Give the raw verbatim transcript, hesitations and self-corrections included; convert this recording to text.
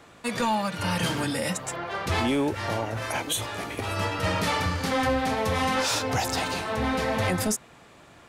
My God, bara roligt. You are absolutely beautiful. Breathtaking.